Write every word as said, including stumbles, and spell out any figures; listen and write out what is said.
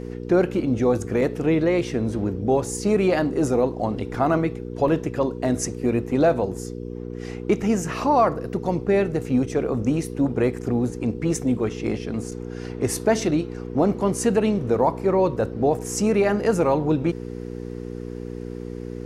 Turkey enjoys great relations with both Syria and Israel on economic, political, and security levels. It is hard to compare the future of these two breakthroughs in peace negotiations, especially when considering the rocky road that both Syria and Israel will be